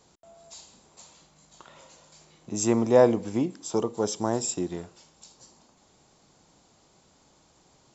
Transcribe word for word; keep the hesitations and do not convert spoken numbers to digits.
земля любви сорок восьмая серия